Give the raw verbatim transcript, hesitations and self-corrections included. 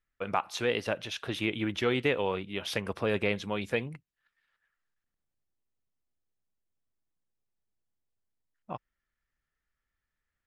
going back to it? Is that just because you, you enjoyed it, or your single player games are more your thing? Oh,